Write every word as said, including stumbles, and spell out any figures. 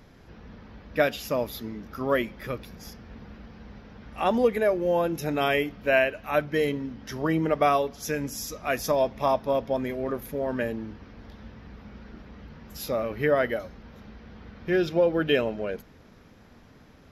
got yourself some great cookies. I'm looking at one tonight that I've been dreaming about since I saw it pop up on the order form, and so here I go. Here's what we're dealing with.